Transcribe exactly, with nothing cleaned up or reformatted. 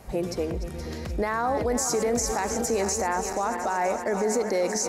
painting. Now, when students, faculty, and staff walk by or visit digs,